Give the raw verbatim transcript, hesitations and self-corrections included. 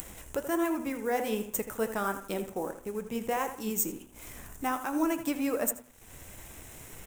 But then I would be ready to click on import. It would be that easy. Now I want to give you a